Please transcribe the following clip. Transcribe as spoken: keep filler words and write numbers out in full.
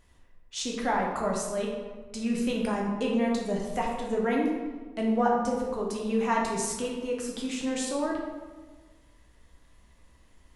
She cried coarsely. "Do you think I'm ignorant of the theft of the ring, and what difficulty you had to escape the executioner's sword?"